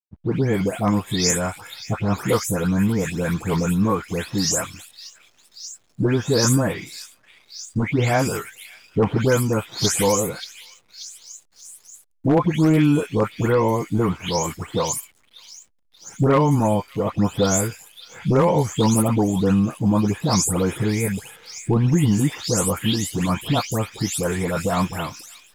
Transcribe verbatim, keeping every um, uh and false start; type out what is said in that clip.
Jag behövde annonsera att han flockade med medlem på den mörka sidan. Det vill säga mig, Mickey Haller, de fördömdas försvarare. Water Grill var ett bra lunchval på stan. Bra mat och atmosfär, bra avstånd mellan borden om man vill samtala i fred och en vinlista vars like man knappast hittar i hela downtown.